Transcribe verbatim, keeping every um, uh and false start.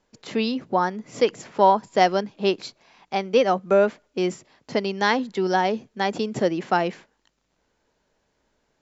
three one six four seven H and date of birth is twenty nine July nineteen thirty five